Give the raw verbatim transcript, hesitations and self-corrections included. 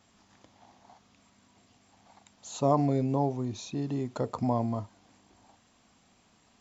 самые новые серии как мама